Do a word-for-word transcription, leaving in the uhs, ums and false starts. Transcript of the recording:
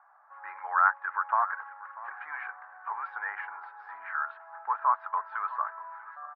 Being more active or talkative, confusion, hallucinations, seizures, or thoughts about suicide.